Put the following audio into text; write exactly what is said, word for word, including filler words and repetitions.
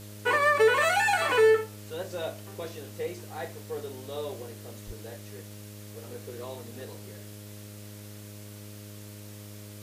So that's a question of taste. I prefer the low when it comes to electric, but I'm going to put it all in the middle here.